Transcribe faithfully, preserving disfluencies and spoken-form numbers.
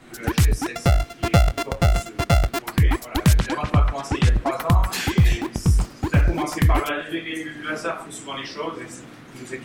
le H S S qui porte ce projet. Voilà, la démarche a commencé il y a trois ans et ça a commencé par le hasard fait souvent les choses. Et